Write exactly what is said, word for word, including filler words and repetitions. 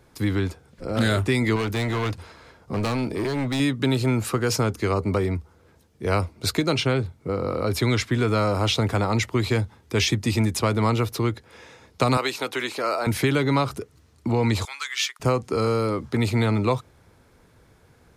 wie wild. Äh, ja. Den geholt, den geholt. Und dann irgendwie bin ich in Vergessenheit geraten bei ihm. Ja, das geht dann schnell. Äh, als junger Spieler, da hast du dann keine Ansprüche. Der schiebt dich in die zweite Mannschaft zurück. Dann habe ich natürlich einen Fehler gemacht, wo er mich runtergeschickt hat, äh, bin ich in ein Loch.